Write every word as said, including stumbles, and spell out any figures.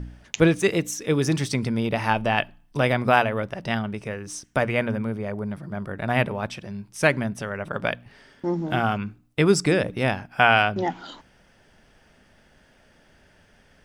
But it's it's it was interesting to me to have that. Like, I'm glad I wrote that down, because by the end of the movie, I wouldn't have remembered, and I had to watch it in segments or whatever. But mm-hmm. um, it was good, yeah. Um, yeah.